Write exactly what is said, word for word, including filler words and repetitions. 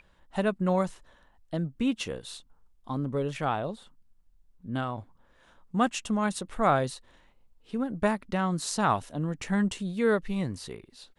head up north, and beaches on the British Isles? No. Much to my surprise, he went back down south and returned to European seas.